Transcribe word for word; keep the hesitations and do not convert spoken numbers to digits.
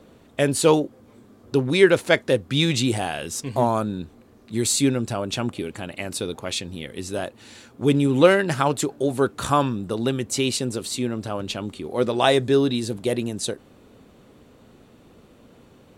And so the weird effect that Bugey has mm-hmm. on your Siunam Tau and Chamkyu, to kind of answer the question here, is that when you learn how to overcome the limitations of Siunam Tau and Chamkyu, or the liabilities of getting in certain